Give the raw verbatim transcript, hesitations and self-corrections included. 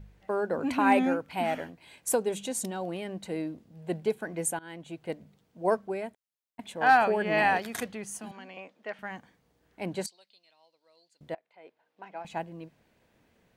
leopard or mm-hmm. tiger pattern. So there's just no end to the different designs you could work with. Or oh, coordinate. Yeah, you could do so many different. And just looking at all the rolls of duct tape. My gosh, I didn't even.